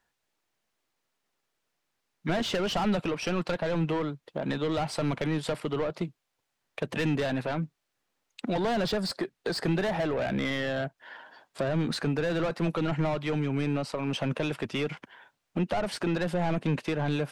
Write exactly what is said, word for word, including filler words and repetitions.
ماشي يا باشا، عندك الاوبشنين اللي قلت لك عليهم دول، يعني دول احسن مكانين يسافروا دلوقتي كترند يعني، فاهم؟ والله انا شايف اسك... اسكندريه حلوه يعني. فاهم؟ اسكندريه دلوقتي ممكن نروح نقعد يوم يومين مثلا، مش هنكلف كتير. وانت عارف اسكندريه فيها اماكن كتير هنلف